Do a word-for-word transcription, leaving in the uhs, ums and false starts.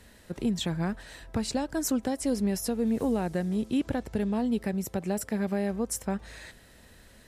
іншага, пасля кансультацыяў з мясцовымі ўладамі і прадпрымальнікамі з падляшскага ваяводства